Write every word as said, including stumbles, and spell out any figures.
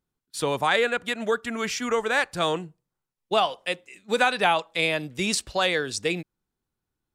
So if I end up getting worked into a shoot over that, Tone. Well, without a doubt, and these players, they